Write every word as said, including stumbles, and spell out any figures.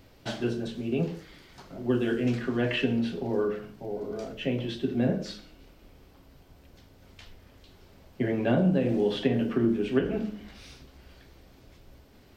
business meeting. Uh, were there any corrections or, or uh, changes to the minutes? Hearing none, they will stand approved as written.